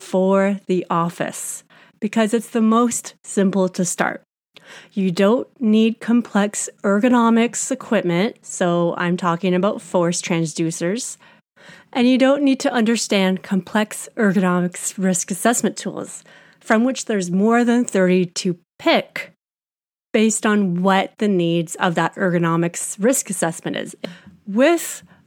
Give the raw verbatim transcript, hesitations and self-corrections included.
for the office because it's the most simple to start. You don't need complex ergonomics equipment, so I'm talking about force transducers, and you don't need to understand complex ergonomics risk assessment tools, from which there's more than thirty to pick based on what the needs of that ergonomics risk assessment is. With